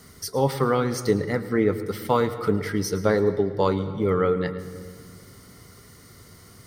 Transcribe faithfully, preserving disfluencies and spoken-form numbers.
It is authorized in every of the five countries available by Euronet.